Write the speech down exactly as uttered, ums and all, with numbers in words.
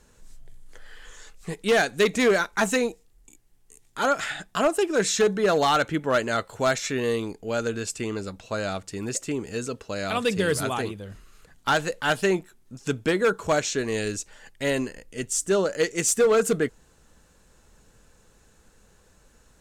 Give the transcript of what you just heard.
Yeah, they do. I think I don't. I don't think there should be a lot of people right now questioning whether this team is a playoff team. This team is a playoff team. I don't think team. there is a I lot think, either. I th- I think the bigger question is, and it's still it, it still is a big.